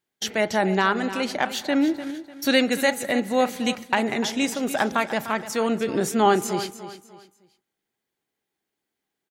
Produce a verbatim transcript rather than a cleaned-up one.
später namentlich abstimmen. Zu dem Gesetzentwurf liegt ein Entschließungsantrag der Fraktion Bündnis neunzig.